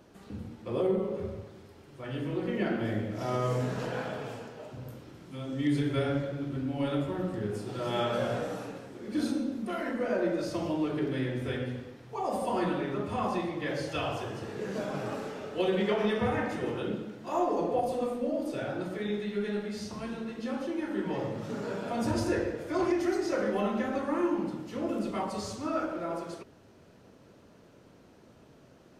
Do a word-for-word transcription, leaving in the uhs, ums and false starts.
Hello, thank you for looking at me. Um, the music there couldn't have been more inappropriate. Uh, just very rarely does someone look at me and think, well, finally, the party can get started. What have you got in your bag, Jordan? Oh, a bottle of water and the feeling that you're going to be silently judging everyone. Fantastic. Fill your drinks, everyone, and gather round. Jordan's about to smirk without explaining.